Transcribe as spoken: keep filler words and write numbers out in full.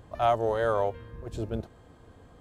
Avro Aero, which has been